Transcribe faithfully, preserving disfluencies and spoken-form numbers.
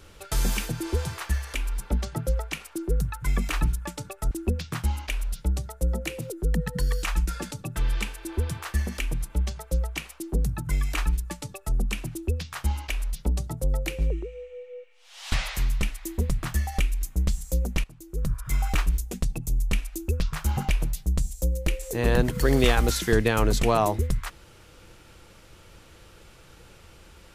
And bring the atmosphere down as well.